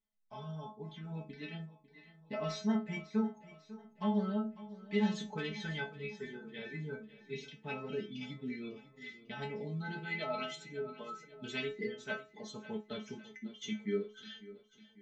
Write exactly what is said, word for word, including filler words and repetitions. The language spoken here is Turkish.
Aa, o gibi hobilerim ya aslında pek yok ama birazcık koleksiyon yapmayı seviyorum ya. Biliyorum eski paralara ilgi duyuyorum. Yani onları böyle araştırıyorum bazen. Özellikle mesela pasaportlar çok ilgi çekiyor.